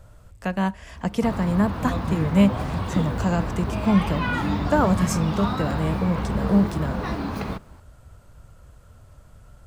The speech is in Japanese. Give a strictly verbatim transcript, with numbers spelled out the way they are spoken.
果が明らかになったっていうね、その科学的根拠が私にとってはね大きな大きな